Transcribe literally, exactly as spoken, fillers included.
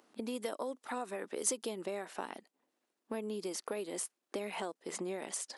Indeed, the old proverb is again verified. Where need is greatest, there help is nearest.